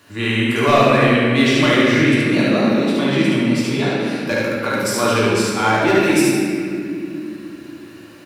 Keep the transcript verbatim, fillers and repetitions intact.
Ведь главное, видишь, в моей жизни... Нет, главное, видишь, в моей жизни у меня семья, так как-то сложилось, а это из...